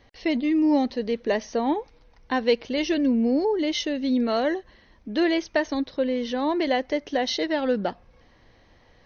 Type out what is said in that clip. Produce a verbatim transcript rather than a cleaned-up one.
Fais du mou en te déplaçant, avec les genoux mous, les chevilles molles, de l'espace entre les jambes et la tête lâchée vers le bas.